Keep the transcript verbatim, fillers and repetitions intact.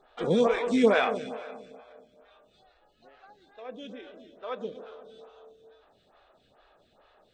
ਹੋਰ ਕੀ ਹੋਇਆ ਤਵੱਜੋ ਜੀ ਤਵੱਜੋ